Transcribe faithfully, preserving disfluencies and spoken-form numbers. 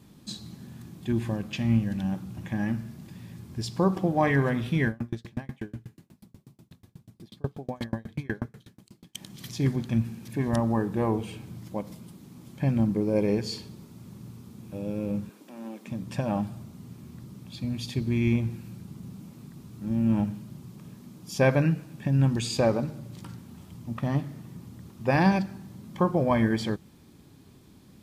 do for a change or not. Okay, this purple wire right here, this connector, this purple wire right here, let's see if we can figure out where it goes, what pin number that is. uh, I can't tell. Seems to be, I don't know, seven, pin number seven. Okay, that purple wire is our